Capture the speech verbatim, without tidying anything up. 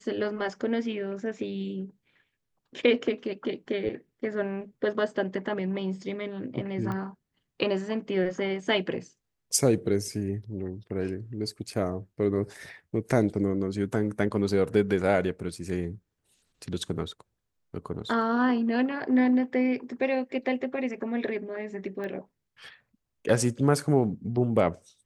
los más conocidos así que, que, que, que, que, que son pues bastante también mainstream en, en Ok. esa, en ese sentido, ese Cypress. Cypress, sí, lo- por ahí lo he escuchado, pero no, no tanto, no, no he sido tan, tan conocedor de, de esa área, pero sí sé, sí los conozco, lo conozco. Ay, no, no, no, no te, pero ¿qué tal te parece como el ritmo de ese tipo de rock? Así más como boom bap,